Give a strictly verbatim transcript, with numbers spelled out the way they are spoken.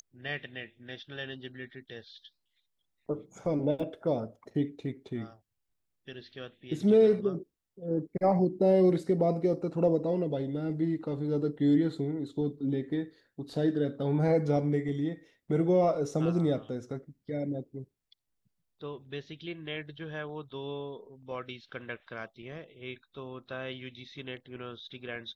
Net net national eligibility test. अच्छा net का, ठीक ठीक ठीक। हाँ, फिर उसके बाद पीएचडी इसमें करूंगा। अ, क्या होता है और इसके बाद क्या होता है, थोड़ा बताओ ना भाई, मैं भी काफी ज्यादा क्यूरियस हूँ इसको लेके, उत्साहित रहता हूँ मैं जानने के लिए। मेरे को अ, हाँ समझ हाँ नहीं हाँ। आता इसका कि क्या नेट में। तो बेसिकली नेट जो है वो दो बॉडीज कंडक्ट कराती हैं। एक तो होता है यूजीसी नेट, यूनिवर्सिटी ग्रांट्स